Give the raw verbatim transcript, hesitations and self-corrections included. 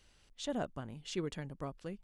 "Shut up, Bunny," she returned abruptly.